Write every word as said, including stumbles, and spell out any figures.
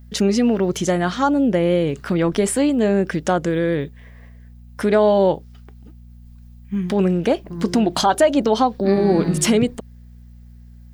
중심으로 디자인을 하는데 그럼 여기에 쓰이는 글자들을 그려 보는 게 음. 보통 뭐 과제기도 하고 음. 재밌다.